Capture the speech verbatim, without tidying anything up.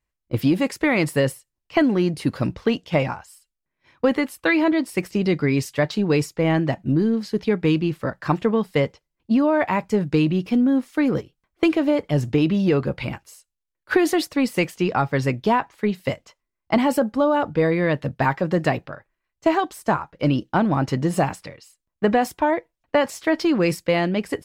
if you've experienced this, can lead to complete chaos. With its three hundred sixty degree stretchy waistband that moves with your baby for a comfortable fit, your active baby can move freely. Think of it as baby yoga pants. Cruisers three sixty offers a gap-free fit and has a blowout barrier at the back of the diaper to help stop any unwanted disasters. The best part? That stretchy waistband makes it